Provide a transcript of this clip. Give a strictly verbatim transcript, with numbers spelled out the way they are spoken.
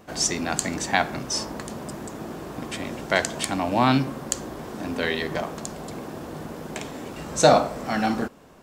See, nothing happens. We'll change back to channel one, and there you go. So, our number